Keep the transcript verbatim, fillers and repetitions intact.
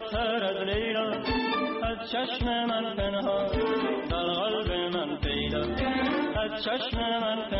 تر از لیلا از چشم من پنهان در قلب من پیدا از چشم من